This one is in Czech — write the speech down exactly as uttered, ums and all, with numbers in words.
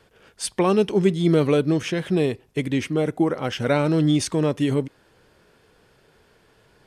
Z planet uvidíme v lednu všechny, i když Merkur až ráno nízko nad jeho